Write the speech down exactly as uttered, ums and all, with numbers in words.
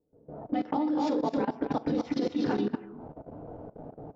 Like all the soap operas, the plot twist just keep coming.